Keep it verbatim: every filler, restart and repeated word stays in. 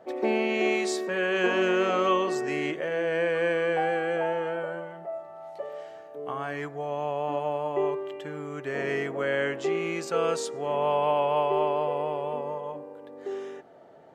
Peace fills the air. I walked today where Jesus walked.